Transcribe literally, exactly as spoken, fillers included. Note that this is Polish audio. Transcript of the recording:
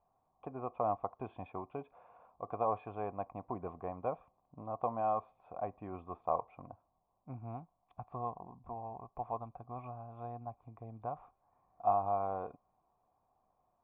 Kiedy zacząłem faktycznie się uczyć, okazało się, że jednak nie pójdę w game dev, natomiast I T już zostało przy mnie. Mhm. A co było powodem tego, że, że jednak nie game dev? A